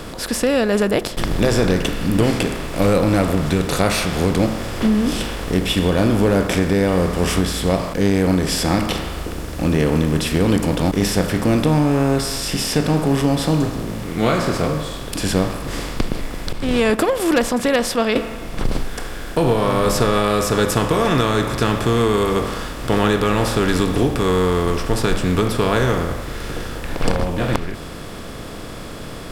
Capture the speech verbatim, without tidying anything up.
Ce que c'est la ZADEC ? La ZADEC, donc euh, on est un groupe de thrash bredon. Mm-hmm. Et puis voilà, nous voilà à Cléder pour jouer ce soir. Et on est cinq, on est, on est motivés, on est contents. Et ça fait combien de temps euh, six sept ans qu'on joue ensemble ? Ouais, c'est ça. C'est ça. Et euh, comment vous la sentez la soirée ? Oh bah ça, ça va être sympa, on a écouté un peu euh, pendant les balances les autres groupes, euh, je pense que ça va être une bonne soirée, euh, on va bien rigoler.